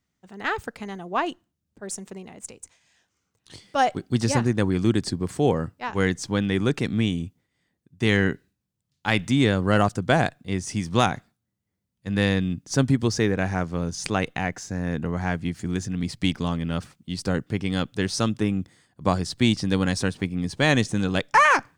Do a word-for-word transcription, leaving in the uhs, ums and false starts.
of an African and a white person for the United States. But which is yeah. something that we alluded to before, yeah. where it's when they look at me, their idea right off the bat is he's black. And then some people say that I have a slight accent or what have you. If you listen to me speak long enough, you start picking up there's something about his speech. And then when I start speaking in Spanish, then they're like, ah,